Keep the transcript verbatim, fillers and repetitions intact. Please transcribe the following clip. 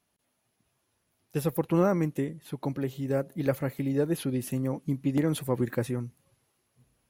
Desafortunadamente, su complejidad y la fragilidad de su diseño impidieron su fabricación.